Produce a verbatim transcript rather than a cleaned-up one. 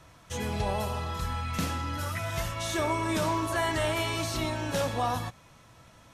汹涌在内心的话